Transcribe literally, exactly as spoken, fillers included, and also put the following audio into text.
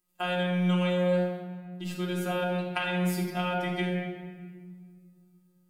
eine neue, ich würde sagen einzigartige